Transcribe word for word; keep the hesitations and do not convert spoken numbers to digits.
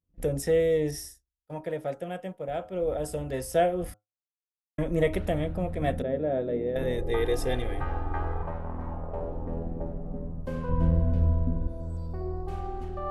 Entonces, como que le falta una temporada, pero hasta donde está, uf, mira que también como que me atrae la, la idea de, de ver ese anime.